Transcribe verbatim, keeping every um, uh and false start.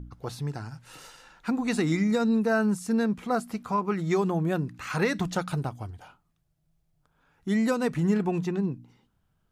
바꿨습니다. 한국에서 일 년간 쓰는 플라스틱 컵을 이어놓으면 달에 도착한다고 합니다. 일 년의 비닐봉지는